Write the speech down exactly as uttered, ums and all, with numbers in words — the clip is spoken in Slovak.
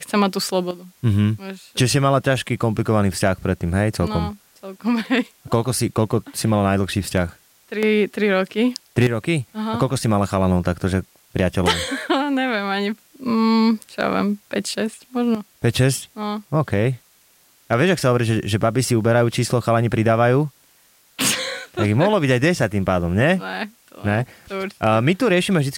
chcem mať tú slobodu. Mm-hmm. Vieš, čiže si mala ťažký, komplikovaný vzťah predtým, hej, celkom? No, celkom, hej. Koľko si, koľko si mala najdlhší vzťah? Tri, tri roky. Tri roky? Aha. A koľko si mala chalanov takto, že priateľov? Neviem, ani, mm, čo ja viem, päť šesť možno. päť šesť? No. OK. A vieš, ak sa hovorí, že, že baby si uberajú číslo, chalani pridávajú? Tak ich mohlo byť aj desať tým pádom, nie? Ne, to, ne? To uh, my tu riešime vždy